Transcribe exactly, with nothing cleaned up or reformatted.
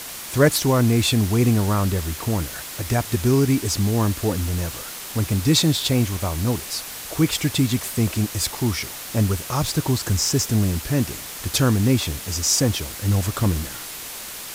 Threats to our nation waiting around every corner. Adaptability is more important than ever. When conditions change without notice, quick strategic thinking is crucial. And with obstacles consistently impending, determination is essential in overcoming them.